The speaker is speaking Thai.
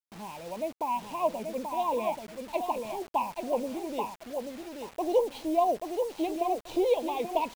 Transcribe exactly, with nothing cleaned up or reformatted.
หาอะไรวะแม่งปลาข้าวใส่กูเป็นก้อนเลยไอ้สัตว์เข้าปากไอ้หัวมึงที่ดูดิหัวมึงที่ดูดิแล้วกูต้องเคี้ยวแล้วกูต้องเคี้ยวแล้วขี้ออกมาไอ้สัตว์